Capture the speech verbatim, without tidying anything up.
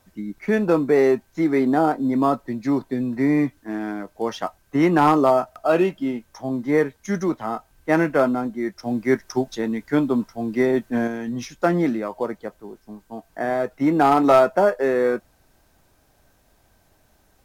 디 퀸덤베 티베나 니마 튼주 튼드 고샤 디나라 아리기 총겔 주주타 캐나다 난기 총겔 툭제니 퀸덤 총게 니슈타니리아 거르캡토 송송 디나라타